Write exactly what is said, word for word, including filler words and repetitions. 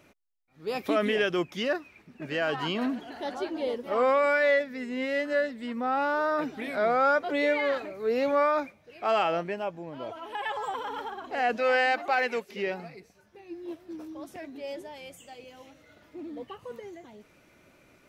Vem aqui, família do Kia, viadinho. Catingueiro. Oi, meninas, irmão. Ô, oh, primo, primo. Olha lá, lambendo a bunda. É, do, é parente do Kia. Com certeza esse daí é o... Bom pra comer, né?